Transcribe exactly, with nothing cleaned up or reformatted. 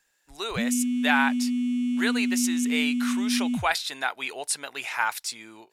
Lewis that really this is a crucial question that we ultimately have to